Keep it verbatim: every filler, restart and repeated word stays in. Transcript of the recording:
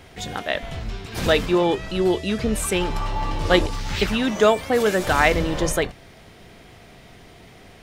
version of it. Like, you'll, you will, you can sync, like, if you don't play with a guide and you just, like,